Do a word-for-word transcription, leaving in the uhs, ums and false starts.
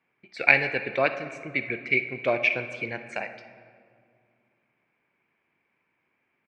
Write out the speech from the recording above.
zu einer der bedeutendsten Bibliotheken Deutschlands jener Zeit.